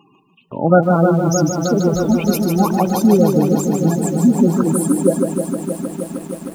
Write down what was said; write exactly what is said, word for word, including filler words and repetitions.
On va parler de ce très étrange justement à qui est adressée cette narcissisme précise.